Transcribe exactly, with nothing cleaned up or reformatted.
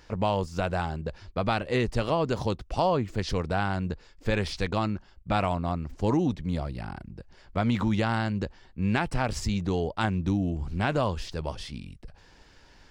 باز زدند و بر اعتقاد خود پای فشردند، فرشتگان بر آنان فرود میآیند و میگویند نترسید و اندوه نداشته باشید.